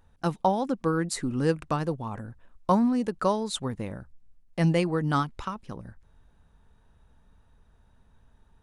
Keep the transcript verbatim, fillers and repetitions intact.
Of all the birds who lived by the water, only the gulls were there, and they were not popular.